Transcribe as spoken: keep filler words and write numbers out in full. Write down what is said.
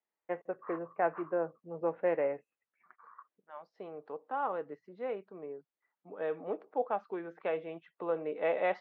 essas coisas que a vida nos oferece. Não, sim, total, é desse jeito mesmo. É muito poucas coisas que a gente plane é é